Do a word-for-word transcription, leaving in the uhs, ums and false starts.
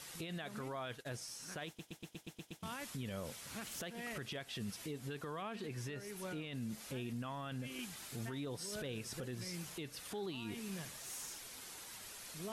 in that garage as psychic, you know, psychic projections. It, the garage exists well. in a non-real space, but it's it's fully